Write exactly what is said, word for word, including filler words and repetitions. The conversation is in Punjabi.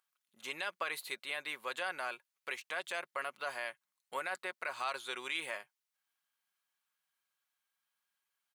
ਜਿਨ੍ਹਾਂ ਪਰਿਸਥਿਤੀਆਂ ਦੀ ਵਜ੍ਹਾ ਨਾਲ ਭ੍ਰਿਸ਼ਟਾਚਾਰ ਪਣਪਦਾ ਹੈ, ਉਹਨਾਂ 'ਤੇ ਪ੍ਰਹਾਰ ਜ਼ਰੂਰੀ ਹੈ।